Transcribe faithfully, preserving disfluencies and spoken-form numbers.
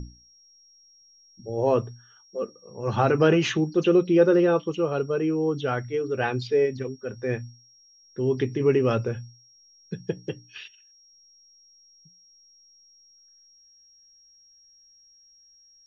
बहुत। और, और हर बारी शूट तो चलो किया था, लेकिन आप सोचो हर बारी वो जाके उस रैंप से जंप करते हैं, तो वो कितनी बड़ी बात है।